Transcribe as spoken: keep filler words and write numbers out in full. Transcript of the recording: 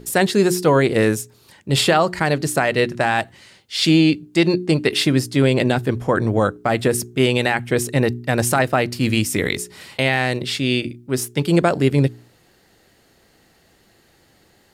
Essentially, the story is Nichelle kind of decided that she didn't think that she was doing enough important work by just being an actress in a, in a sci-fi T V series. And she was thinking about leaving the